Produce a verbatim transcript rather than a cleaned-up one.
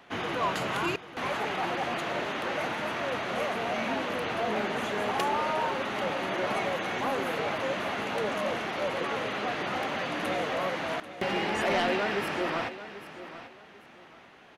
Yeah, we want this